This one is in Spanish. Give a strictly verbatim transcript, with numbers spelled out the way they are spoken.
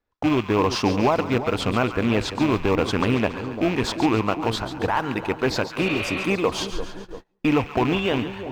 escudos de oro, su guardia personal tenía escudos de oro. Se imagina, un escudo es una cosa grande que pesa kilos y kilos, y los ponían